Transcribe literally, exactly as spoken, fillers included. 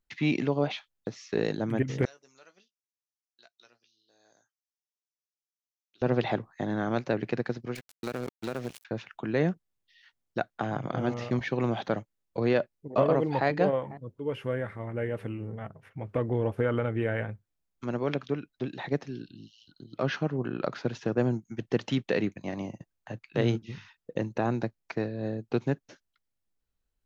في لغة وحشة بس لما جدا. تستخدم لارافيل. لا لارافيل، لارافيل حلو يعني. انا عملت قبل كده كذا بروجكت لارافيل في في الكلية. لا عملت فيهم آه، شغل محترم، وهي اقرب لارافيل حاجة. مطلوبة مطلوبة شوية حواليا في ال- في المنطقة الجغرافية اللي أنا فيها يعني. ما انا بقول لك دول دول الحاجات ال- الاشهر والاكثر استخداما بالترتيب تقريبا يعني. هتلاقي مم. انت عندك آه، دوت نت،